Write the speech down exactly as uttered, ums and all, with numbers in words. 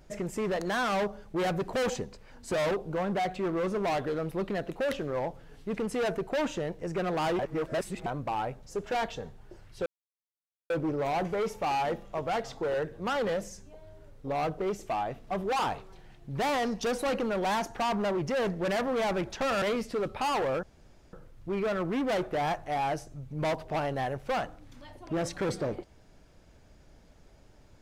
You can see that now we have the quotient. So going back to your rules of logarithms, looking at the quotient rule, you can see that the quotient is going to allow you to do them by subtraction. So it would be log base five of x squared minus log base five of y. Then, just like in the last problem that we did, whenever we have a term raised to the power, we're going to rewrite that as multiplying that in front. Yes, Crystal.